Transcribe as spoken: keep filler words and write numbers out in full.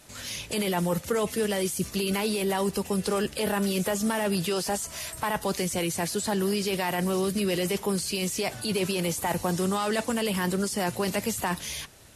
En el amor propio, la disciplina y el autocontrol, herramientas maravillosas para potencializar su salud y llegar a nuevos niveles de conciencia y de bienestar. Cuando uno habla con Alejandro, uno se da cuenta que está